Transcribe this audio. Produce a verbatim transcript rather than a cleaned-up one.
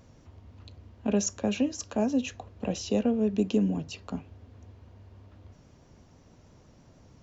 расскажи сказочку про серого бегемотика